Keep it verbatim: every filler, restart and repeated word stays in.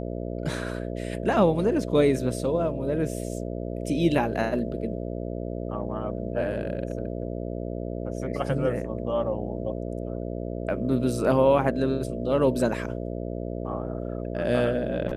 لا هو مدرس كويس، بس هو مدرس تقيل على القلب كده. اه ما بس انت واحد لابس نظارة وغطس. بز... هو واحد لابس نظارة وبزلحة. اه, آه